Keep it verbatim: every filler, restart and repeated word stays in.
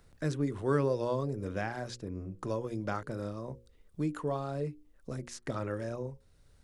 As we whirl along in the vast and glowing bacchanal, we cry like Sganarelle.